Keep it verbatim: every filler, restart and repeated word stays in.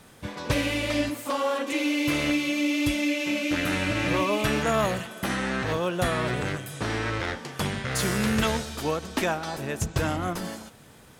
In for thee. Oh Lord, oh Lord, to know what God has done.